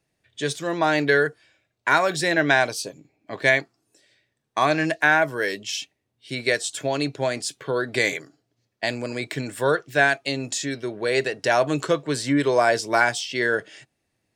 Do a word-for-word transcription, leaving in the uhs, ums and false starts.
Just a reminder, Alexander Mattison, okay? On an average, he gets twenty points per game. And when we convert that into the way that Dalvin Cook was utilized last year,